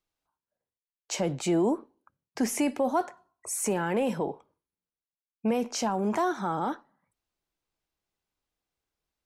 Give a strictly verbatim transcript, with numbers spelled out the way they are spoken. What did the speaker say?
छज्जू तुसी बहुत सियाणे हो। मैं चाहुंदा हां